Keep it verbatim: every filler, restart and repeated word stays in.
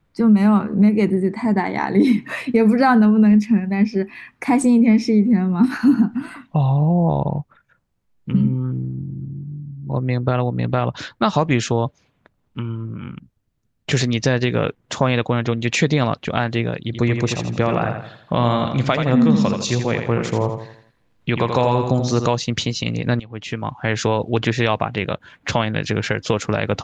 就没有没给自己太大压力，也不知道能不能成，但是开心一天是一天嘛。哦，嗯嗯，我明白了，我明白了。那好比说，嗯，就是你在这个创业的过程中，你就确定了，就按这个一步一步小目标来。嗯，你发现了更好的机会，或者说有个高工资、高薪聘请你，那你会去吗？还是说我就是要把这个创业的这个事儿做出来一个